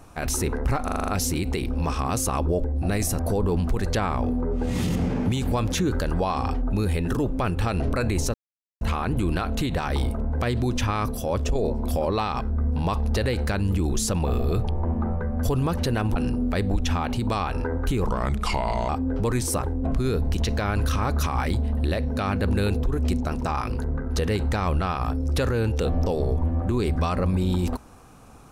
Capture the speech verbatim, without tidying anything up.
แปดสิบพระอสีติมหาสาวกในสัทโคดมพุทธเจ้ามีความเชื่อกันว่าเมื่อเห็นรูปปั้นท่านประดิษฐานอยู่ณที่ใดไปบูชาขอโชคขอลาภมักจะได้กันอยู่เสมอคนมักจะนำมันไปบูชาที่บ้านที่ร้านค้าบริษัทเพื่อกิจการค้าขายและการดำเนินธุรกิจต่างๆจะได้ก้าวหน้าเจริญเติบโตด้วยบารมี